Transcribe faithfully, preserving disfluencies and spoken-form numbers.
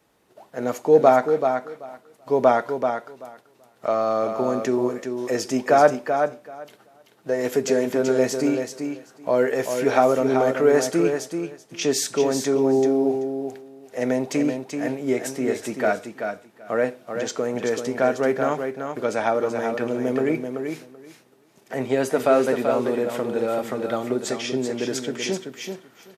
And now go back, go back, go back, go back, uh, go into S D card. The, if it's your internal S D, or if you have it on the micro S D, just go into M N T and E X T S D card. Alright, just going into S D card right now because I have it on my internal memory. And here's the file that you downloaded from the from the download section in the description.